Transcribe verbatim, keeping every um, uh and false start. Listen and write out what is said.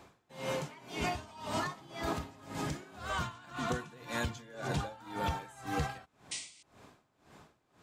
Happy birthday, Andrea. I love you and I see you again.